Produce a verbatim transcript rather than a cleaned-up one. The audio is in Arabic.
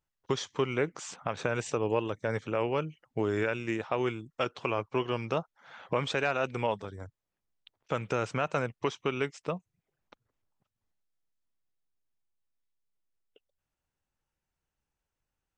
بوش بول ليجز علشان لسه ببلك يعني في الاول، وقال لي حاول ادخل على البروجرام ده وامشي عليه على قد ما اقدر يعني. فانت سمعت عن البوش بول ليجز ده؟